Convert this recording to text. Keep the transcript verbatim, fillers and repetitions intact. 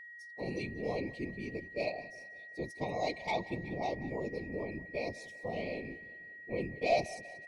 only one can be the best. So it's kind of like, how can you have more than one best friend when best